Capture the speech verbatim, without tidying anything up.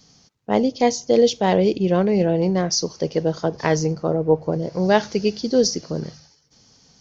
ولی کسی دلش برای ایران و ایرانی نسوخته که بخواد از این کارا بکنه. اون وقت دیگه کی دزدی کنه؟